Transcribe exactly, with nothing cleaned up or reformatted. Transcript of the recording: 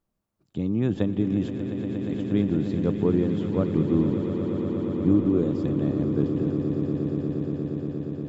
Can you scientists explain to the Singaporeans what to do? You do as an ambassador.